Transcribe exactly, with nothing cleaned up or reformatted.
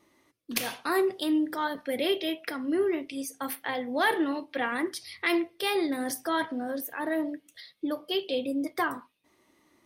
The unincorporated communities of Alverno Branch and Kellners Corners are located in the town.